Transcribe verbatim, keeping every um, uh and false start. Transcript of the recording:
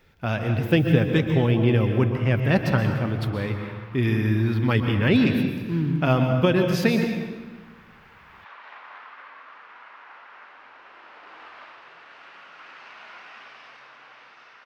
Uh, and to think that Bitcoin, you know, would have that time come its way is might be naive. Mm. Um, but at the same